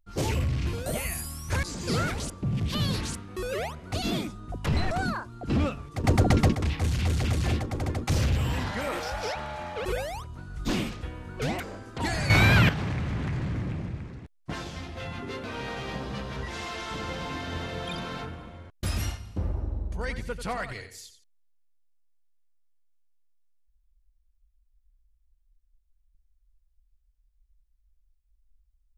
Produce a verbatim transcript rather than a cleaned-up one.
Break the targets.